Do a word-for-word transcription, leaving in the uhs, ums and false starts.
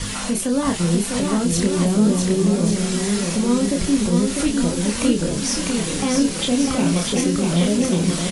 The celebrities are once renowned among the people who frequent the theaters and just scratch the